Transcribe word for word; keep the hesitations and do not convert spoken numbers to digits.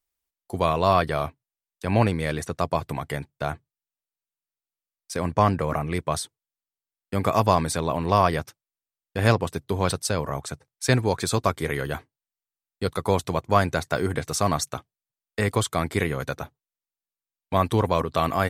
Kuvaa laajaa ja monimielistä tapahtumakenttää. Se on Pandoran lipas, jonka avaamisella on laajat ja helposti tuhoisat seuraukset. Sen vuoksi sotakirjoja, jotka koostuvat vain tästä yhdestä sanasta, ei koskaan kirjoiteta, vaan turvaudutaan